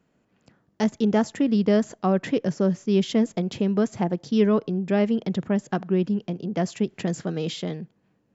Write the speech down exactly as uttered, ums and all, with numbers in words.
as industry leaders our trade associations and chambers have a key role in driving enterprise upgrading and industry transformation